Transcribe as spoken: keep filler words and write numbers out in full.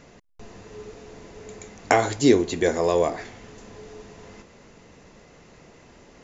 а где у тебя голова